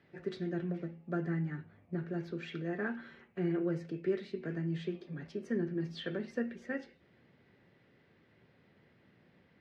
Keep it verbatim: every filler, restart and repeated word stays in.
Praktyczne darmowe badania na placu Schillera, U S G piersi, badanie szyjki macicy, natomiast trzeba się zapisać.